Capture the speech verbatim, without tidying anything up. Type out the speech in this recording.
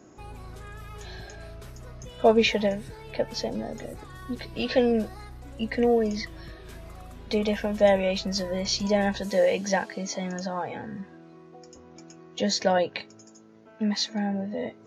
Probably should have kept the same logo. You, you can you can always do different variations of this. You don't have to do it exactly the same as I am. Just like mess around with it.